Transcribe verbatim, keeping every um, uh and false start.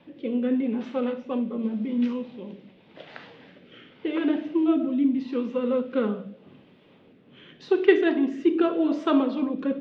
Kengandi na sala samba mabinyoso. Eyo na singa bolimbisi ozalaka. Soki eza nisika o sama zoluka